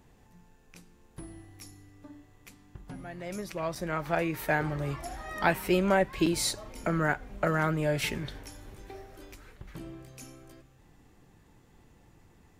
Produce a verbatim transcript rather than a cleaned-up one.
My name is Lars and I value family. I theme my piece around the ocean.